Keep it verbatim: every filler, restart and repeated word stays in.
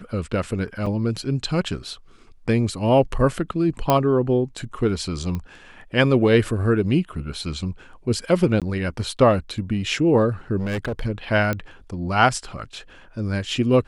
of definite elements and touches, things all perfectly ponderable to criticism, and the way for her to meet criticism was evidently at the start to be sure her makeup had had the last touch and that she looked